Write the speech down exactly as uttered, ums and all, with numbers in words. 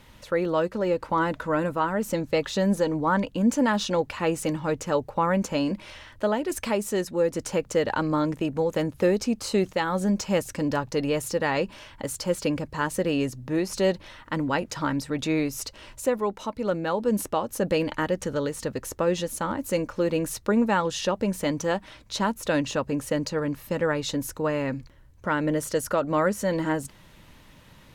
Three locally acquired coronavirus infections and one international case in hotel quarantine. The latest cases were detected among the more than thirty-two thousand tests conducted yesterday as testing capacity is boosted and wait times reduced. Several popular Melbourne spots have been added to the list of exposure sites, including Springvale Shopping Centre, Chadstone Shopping Centre and Federation Square. Prime Minister Scott Morrison has